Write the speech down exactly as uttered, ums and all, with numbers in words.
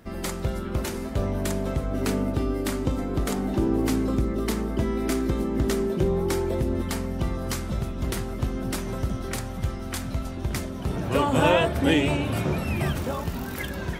Don't hurt me.